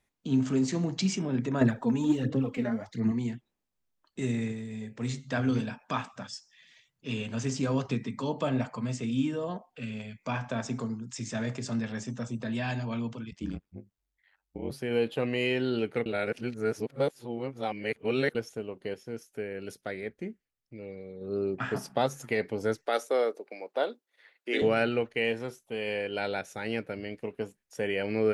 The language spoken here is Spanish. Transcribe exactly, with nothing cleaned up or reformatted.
influenció muchísimo en el tema de la comida, de todo lo que era gastronomía. Eh, por eso te hablo de las pastas. Eh, no sé si a vos te, te copan, las comés seguido, eh, pastas así con, si sabés que son de recetas italianas o algo por el estilo. Uh, sí, de hecho a mí el, creo que la de sopas, o sea, me cole este, lo que es este el espagueti, el, pues Ajá. pasta, que pues es pasta como tal. Sí. Igual lo que es este la lasaña también creo que sería uno